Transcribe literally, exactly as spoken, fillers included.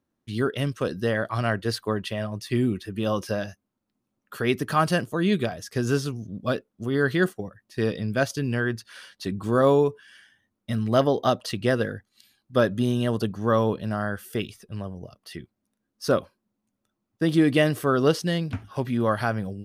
your input there on our Discord channel too, to be able to create the content for you guys, because this is what we're here for, to invest in nerds, to grow and level up together, but being able to grow in our faith and level up too. So thank you again for listening. Hope you are having a